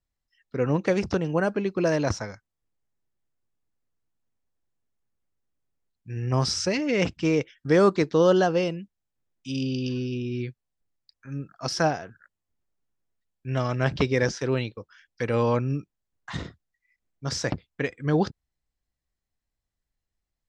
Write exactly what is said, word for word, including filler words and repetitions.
pero nunca he visto ninguna película de la saga. No sé, es que veo que todos la ven y, mm, o sea, no, no es que quiera ser único, pero n- no sé, pero me gusta,